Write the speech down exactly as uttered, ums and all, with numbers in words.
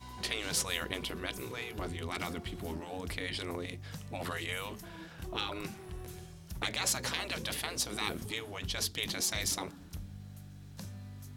continuously or intermittently, whether you let other people rule occasionally over you. Um, I guess a kind of defense of that view would just be to say something